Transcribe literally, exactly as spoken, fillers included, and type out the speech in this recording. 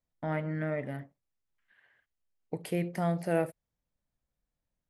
Aynen öyle. O Cape Town tarafı